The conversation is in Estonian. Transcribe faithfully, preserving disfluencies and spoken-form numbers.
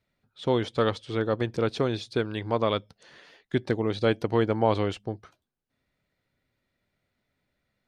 Soojustagastusega ventilatsioonisüsteem ning madalat küttekulusid aitab hoida maasoojuspump.